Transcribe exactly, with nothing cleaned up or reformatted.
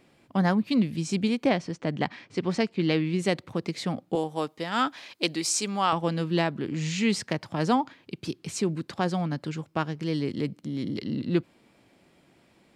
On n'a aucune visibilité à ce stade-là. C'est pour ça que le visa de protection européen est de six mois renouvelable jusqu'à trois ans. Et puis, si au bout de trois ans, on n'a toujours pas réglé les, les, les, le